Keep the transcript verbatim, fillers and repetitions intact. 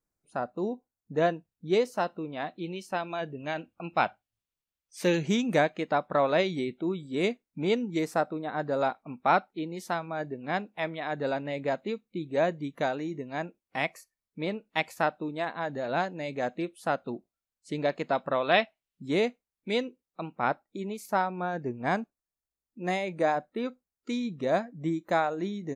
satu dan Y satu-nya ini sama dengan empat. Sehingga kita peroleh yaitu Y min Y satu-nya adalah empat, ini sama dengan M-nya adalah negatif tiga dikali dengan X min X satu-nya adalah negatif satu. Sehingga kita peroleh Y min empat ini sama dengan negatif tiga dikali